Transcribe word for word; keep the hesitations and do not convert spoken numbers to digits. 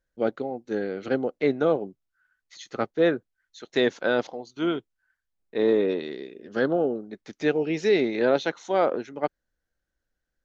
propagande euh, vraiment énorme, si tu te rappelles, sur T F un, France deux. Et vraiment, on était terrorisés. Et à chaque fois, je me